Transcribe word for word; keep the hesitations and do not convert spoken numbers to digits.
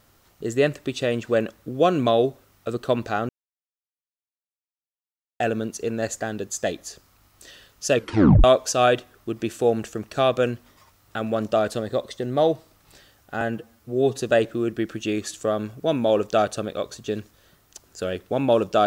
is the enthalpy change when one mole of a compound elements in their standard state. So carbon dioxide would be formed from carbon and one diatomic oxygen mole, and water vapour would be produced from one mole of diatomic oxygen, sorry, one mole of diatomic